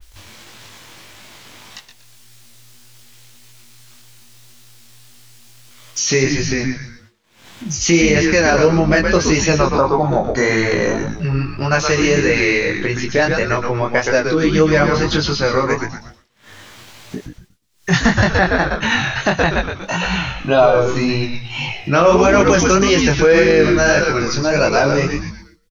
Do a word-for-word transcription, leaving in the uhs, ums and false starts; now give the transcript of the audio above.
Sí, sí, sí. Sí, es que en algún momento sí se notó como que un- una serie de principiante, ¿no? Como que hasta tú y yo hubiéramos hecho esos errores. No, sí. No, bueno, pues Tony, este fue una conversación agradable.